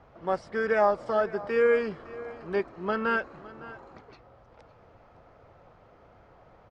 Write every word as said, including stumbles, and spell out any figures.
My scooter outside the theory, next minute.